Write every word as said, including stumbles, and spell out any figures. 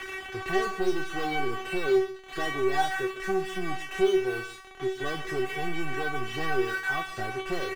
The tank made its way into the cave, dragging after two huge cables, which led to an engine-driven generator outside the cave.